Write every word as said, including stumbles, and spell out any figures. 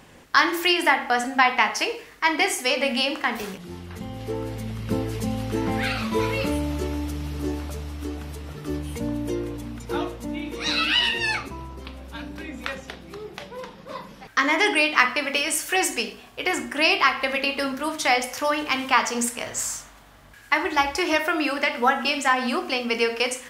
unfreeze that person by touching, and this way the game continues. Another great activity is Frisbee. It is great activity to improve child's throwing and catching skills. I would like to hear from you that what games are you playing with your kids.